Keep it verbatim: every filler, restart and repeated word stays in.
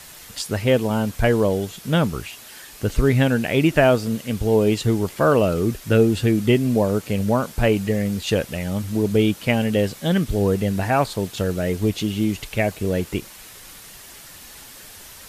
It's the headline payrolls numbers. The three hundred eighty thousand employees who were furloughed, those who didn't work and weren't paid during the shutdown, will be counted as unemployed in the household survey, which is used to calculate the